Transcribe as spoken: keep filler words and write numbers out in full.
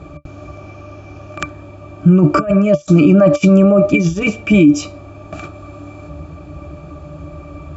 Ну, конечно, иначе не мог и жить пить.